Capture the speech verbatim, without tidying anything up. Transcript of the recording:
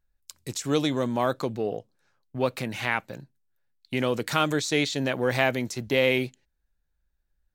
It's really remarkable what can happen. You know, the conversation that we're having today,